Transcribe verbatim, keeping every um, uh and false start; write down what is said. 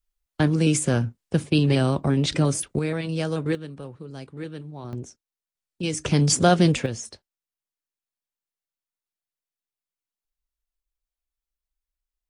I'm Lisa, the female orange ghost wearing yellow ribbon bow who like ribbon wands. He is Ken's love interest.